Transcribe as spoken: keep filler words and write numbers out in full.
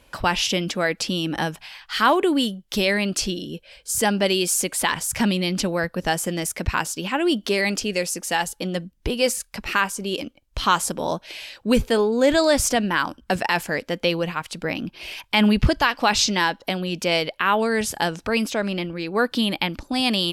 question to our team of how do we guarantee somebody's success coming in to work with us in this capacity? How do we guarantee their success in the biggest capacity possible with the littlest amount of effort that they would have to bring? And we put that question up and we did hours of brainstorming and reworking and planning.